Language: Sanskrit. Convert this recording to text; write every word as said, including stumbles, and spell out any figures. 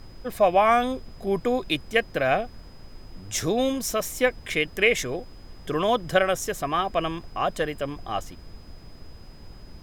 अल्फ़वाङ्कूटु इत्यत्र झूम्सस्यक्षेत्रेषु तृणोद्धरणस्य समापनम् आचरितम् आसीत्।